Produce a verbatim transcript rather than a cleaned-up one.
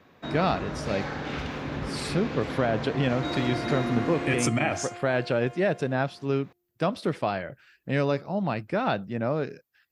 God, it's like super fragile, you know, to use the term from the book. It's a mess. Fra fragile. It's, yeah, it's an absolute dumpster fire. And you're like, oh my God, you know,